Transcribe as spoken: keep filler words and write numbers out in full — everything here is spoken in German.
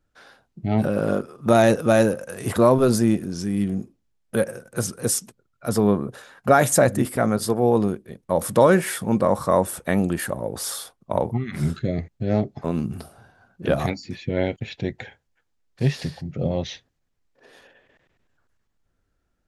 Ja, Äh, weil, weil ich glaube, sie, sie, äh, es, es, also gleichzeitig kam es sowohl auf Deutsch und auch auf Englisch aus. Auch. hm, okay, ja, Und du ja, kennst dich ja richtig, richtig gut aus.